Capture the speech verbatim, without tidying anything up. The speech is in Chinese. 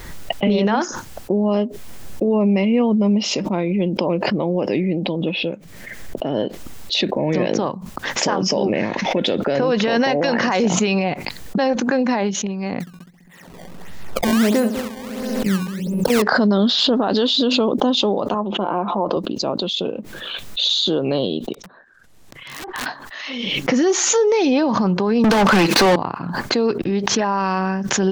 你呢？我我没有那么喜欢运动，可能我的运动就是呃去公园走走走走那样，或者跟可我觉得那更开心哎，那更开心哎。就嗯，对，可能是吧，就是说，但是我大部分爱好都比较就是室内一点。可是室内也有很多运动可以做啊，就瑜伽之